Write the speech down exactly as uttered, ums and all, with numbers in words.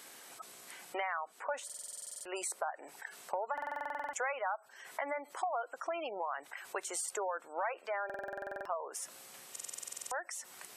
Now, push the release button, pull the handle straight up, and then pull out the cleaning wand, which is stored right down in the hose. Works?